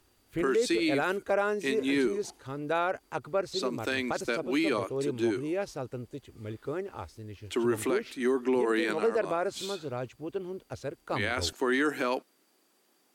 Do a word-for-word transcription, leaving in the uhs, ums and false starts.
perceive in you some things that we ought to do to reflect your glory in our lives. We ask for your help